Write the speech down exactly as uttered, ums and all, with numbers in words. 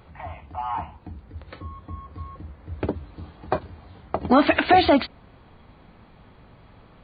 Okay, bye. Well, f- first I'd...